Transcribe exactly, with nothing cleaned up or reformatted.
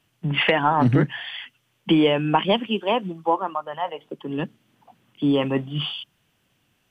différent un mm-hmm. peu. Puis euh, Marie-Ève Rivray est venue me voir à un moment donné avec cette tune-là. Puis elle m'a dit